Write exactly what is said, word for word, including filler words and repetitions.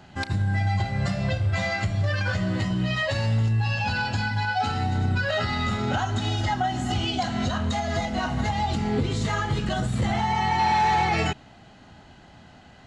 Pra minha mãezinha já telegrafei e já me cansei.